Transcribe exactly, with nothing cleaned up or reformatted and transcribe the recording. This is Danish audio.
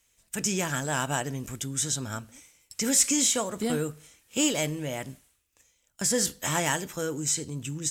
Fordi jeg har aldrig arbejdet med en producer som ham. Det var skide sjovt at prøve. Ja. Helt anden verden. Og så har jeg aldrig prøvet at udsende en jule